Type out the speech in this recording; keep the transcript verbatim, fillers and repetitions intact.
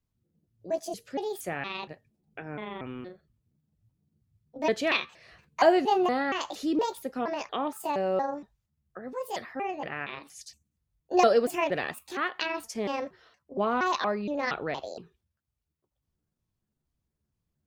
which is pretty sad. Um, but yeah, other than that, he makes the comment also, or was it her that asked? No, it was her that asked. Kat asked him, why are you not ready?